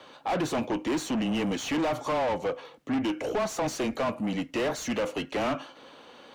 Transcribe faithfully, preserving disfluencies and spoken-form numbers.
a de son côté souligné M. Lavrov. Plus de trois cent cinquante militaires sud-africains